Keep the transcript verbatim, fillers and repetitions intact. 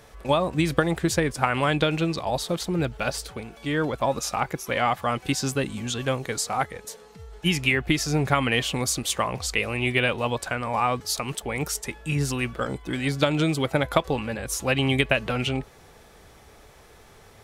Well, these Burning Crusade timeline dungeons also have some of the best twink gear with all the sockets they offer on pieces that usually don't get sockets. These gear pieces in combination with some strong scaling you get at level ten allowed some twinks to easily burn through these dungeons within a couple of minutes, letting you get that dungeon